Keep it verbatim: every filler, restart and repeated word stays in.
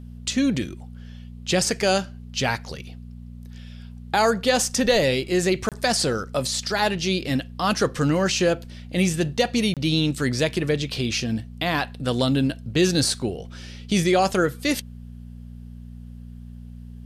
To Do, Jessica Jackley. Our guest today is a professor of strategy and entrepreneurship, and he's the Deputy Dean for Executive Education at the London Business School. He's the author of fifty